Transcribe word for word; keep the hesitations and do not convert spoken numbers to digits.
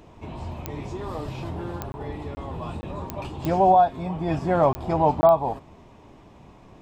Okay, zero, sugar, radio, Kilowatt India zero, Kilo Bravo.